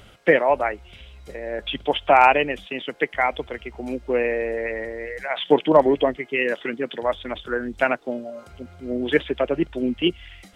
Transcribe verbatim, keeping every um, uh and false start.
però dai, eh, ci può stare, nel senso è peccato perché comunque la sfortuna ha voluto anche che la Fiorentina trovasse una Salernitana con, con così assettata di punti,